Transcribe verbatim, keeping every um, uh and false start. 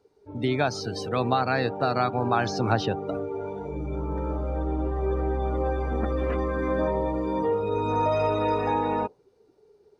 네가 스스로 말하였다라고 말씀하셨다.